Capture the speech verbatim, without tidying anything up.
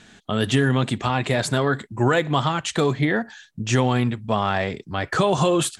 On the Jittery Monkey Podcast Network, Greg Mahochko here, joined by my co-host,